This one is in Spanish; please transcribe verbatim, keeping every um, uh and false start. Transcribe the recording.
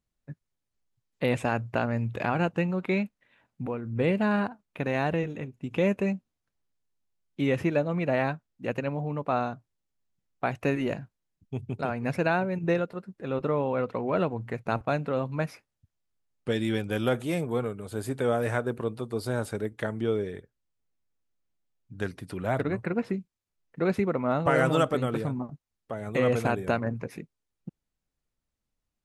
Exactamente. Ahora tengo que volver a crear el, el tiquete y decirle, no, mira, ya, ya tenemos uno para este día. La vaina será vender el otro, el otro, el otro vuelo porque está para dentro de dos meses. Pero y venderlo a quién, bueno, no sé si te va a dejar de pronto entonces hacer el cambio de, del titular, Creo que, ¿no? creo que sí. Creo que sí, pero me van a cobrar Pagando como una veinte mil pesos penalidad, más. pagando una penalidad. Exactamente, sí.